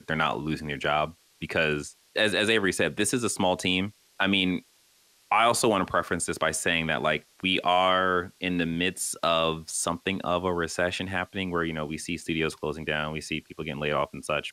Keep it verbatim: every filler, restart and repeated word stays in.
they're not losing their job because, as as Avery said, this is a small team. I mean, I also want to preference this by saying that, like, we are in the midst of something of a recession happening where, you know, we see studios closing down, we see people getting laid off and such.